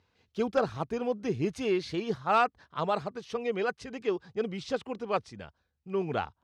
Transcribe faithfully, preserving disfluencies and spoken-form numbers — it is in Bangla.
কেউ তার হাতের মধ্যে হেঁচে সেই হাত আমার হাতের সঙ্গে মেলাচ্ছে দেখেও যেন বিশ্বাস করতে পারছি না। নোংরা!